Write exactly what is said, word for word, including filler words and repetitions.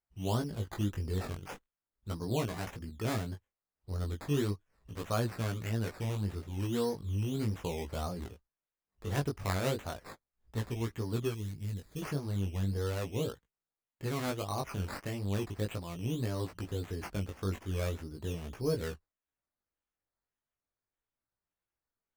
one of two conditions. Number one, it has to be done, or number two, it provides them and their families with real, meaningful value. They have to prioritize. They have to work deliberately and efficiently when they're at work. They don't have the option of staying late to catch them on emails because they spent the first three hours of the day on Twitter.